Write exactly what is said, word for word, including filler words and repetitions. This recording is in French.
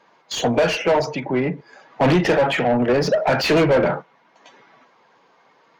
son bachelor's degree en littérature anglaise à Tiruvalla.